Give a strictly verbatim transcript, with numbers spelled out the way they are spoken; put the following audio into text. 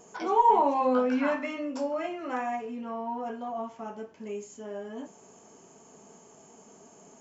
no, you have been going like you know a lot of other places